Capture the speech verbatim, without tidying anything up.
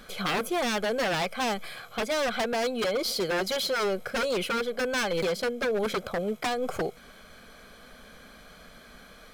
条件啊等等来看，好像还蛮原始的，就是可以说是跟那里野生动物是同甘苦。